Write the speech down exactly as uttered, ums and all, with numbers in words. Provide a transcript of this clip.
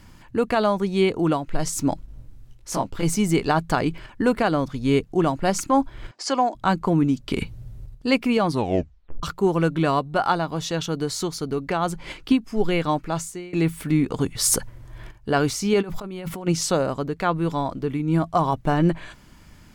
le calendrier ou l'emplacement. Sans préciser la taille, le calendrier ou l'emplacement selon un communiqué. Les clients euros parcourent le globe à la recherche de sources de gaz qui pourraient remplacer les flux russes. La Russie est le premier fournisseur de carburant de l'Union européenne,